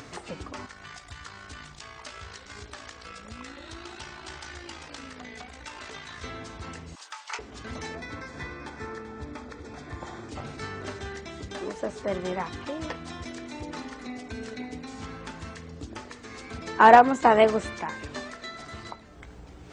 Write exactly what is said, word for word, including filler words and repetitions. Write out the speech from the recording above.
Ecco. Vamos a servir aquí. Ahora vamos a degustar.